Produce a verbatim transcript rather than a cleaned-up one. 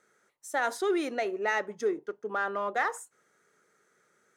Sa sowi nayi laabi joyi tottuma nogas.